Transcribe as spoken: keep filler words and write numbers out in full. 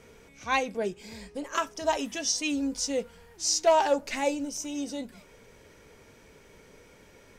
Highbury. Then after that, he just seemed to start okay in the season.